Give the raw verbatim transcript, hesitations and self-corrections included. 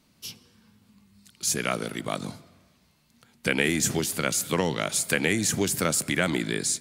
será derribado. Tenéis vuestras drogas, tenéis vuestras pirámides,